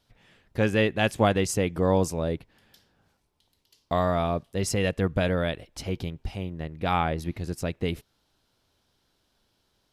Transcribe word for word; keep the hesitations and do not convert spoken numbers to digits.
Because they that's why they say girls like are uh, they say that they're better at taking pain than guys because it's like they